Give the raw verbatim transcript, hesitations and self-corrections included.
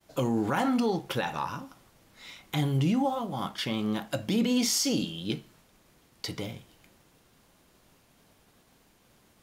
Randall Clever, and you are watching B B C Today.